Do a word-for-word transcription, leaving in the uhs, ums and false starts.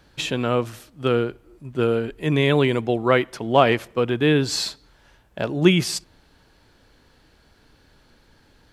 of the the inalienable right to life, but it is at least